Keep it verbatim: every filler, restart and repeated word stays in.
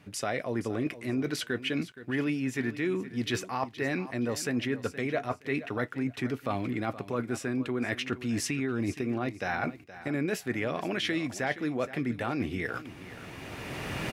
website. I'll leave a link in the description. Really easy to do. You just opt in and they'll send you the beta update directly to the phone. You don't have to plug this into an extra P C or anything like that. And in this video, I want to show you exactly what can be done here.